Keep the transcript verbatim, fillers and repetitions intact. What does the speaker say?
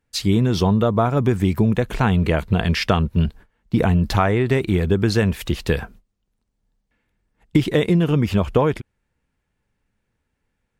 jene sonderbare Bewegung der Kleingärtner entstanden, die einen Teil der Erde besänftigte. Ich erinnere mich noch deutlich